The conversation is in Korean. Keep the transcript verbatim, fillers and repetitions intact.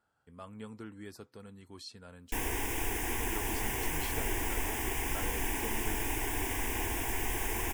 망령들 위에서 떠는 이곳이 나는 중 여기서는 충실하게 나의 무덤들